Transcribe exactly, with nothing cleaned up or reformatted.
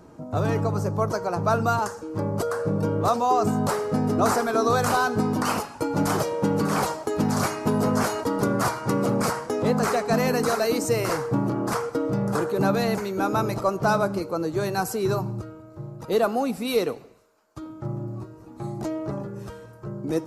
A ver cómo se porta con las palmas. Vamos, no se me lo duerman. Esta chacarera yo la hice porque una vez mi mamá me contaba que cuando yo he nacido era muy fiero. Me